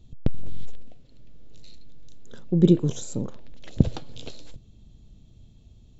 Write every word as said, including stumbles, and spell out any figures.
убери курсор